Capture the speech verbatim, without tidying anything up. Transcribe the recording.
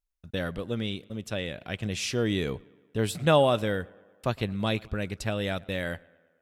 there. But let me let me tell you, I can assure you, there's no other fucking Mike Brancatelli out there